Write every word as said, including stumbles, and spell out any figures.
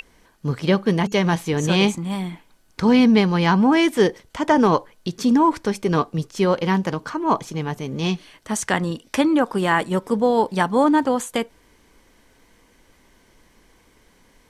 無気力になっちゃいますよね。そうですね。当園名もやむを得ず、ただの一農夫としての道を選んだのかもしれませんね。確かに、権力や欲望、野望などを捨て、